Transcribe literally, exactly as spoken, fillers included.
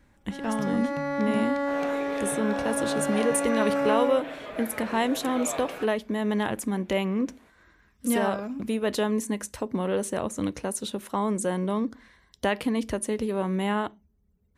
Ich auch nicht. Nee. Das ist so ein klassisches Mädelsding, aber ich glaube, insgeheim schauen es doch vielleicht mehr Männer, als man denkt. Das ja. ist ja wie bei Germany's Next Topmodel, das ist ja auch so eine klassische Frauensendung. Da kenne ich tatsächlich aber mehr